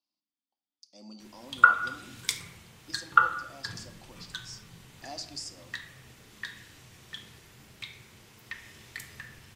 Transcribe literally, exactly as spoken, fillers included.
And when you own your identity, it's important to ask yourself questions. Ask yourself,